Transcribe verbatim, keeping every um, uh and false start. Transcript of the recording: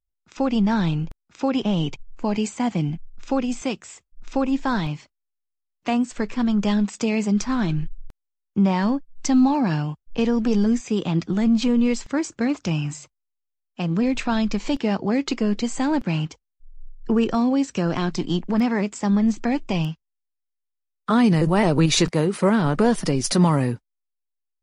forty-nine, forty-eight, forty-seven, forty-six, forty-five. Thanks for coming downstairs in time. Now, tomorrow, it'll be Lucy and Lynn Junior's first birthdays. And we're trying to figure out where to go to celebrate. We always go out to eat whenever it's someone's birthday. I know where we should go for our birthdays tomorrow.